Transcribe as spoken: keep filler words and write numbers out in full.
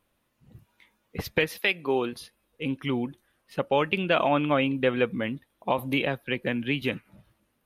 Specific goals include supporting the ongoing development of the African region.